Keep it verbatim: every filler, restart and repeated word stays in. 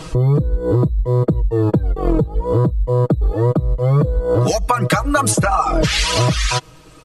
Oppan Gangnam Style.